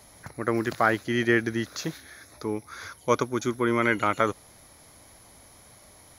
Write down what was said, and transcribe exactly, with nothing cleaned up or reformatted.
মোটামুটি পাইকারি রেট দিচ্ছি। তো কত প্রচুর পরিমাণে ডাঁটা